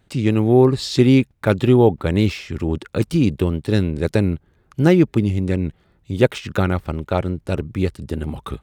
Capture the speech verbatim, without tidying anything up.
تہٕ یِنہٕ وول سری کدیورو گنیش روٗد أتی دۅن ترٚٮ۪ن رٮ۪تن نوِ پُیہِ ہٕنٛدٮ۪ن یکش گانا فنکارن تربیت دِنہٕ مۅکھٕ۔